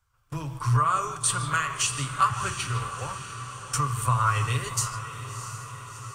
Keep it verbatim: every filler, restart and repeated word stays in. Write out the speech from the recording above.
will grow to match the upper jaw, provided